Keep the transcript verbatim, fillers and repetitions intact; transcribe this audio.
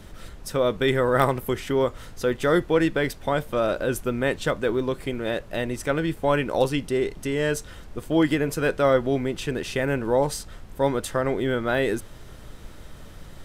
to uh, be around for sure. So Joe Bodybaggs Pyfer is the matchup that we're looking at, and he's going to be fighting Ozzy Diaz. Before we get into that though, I will mention that Shannon Ross from Eternal M M A is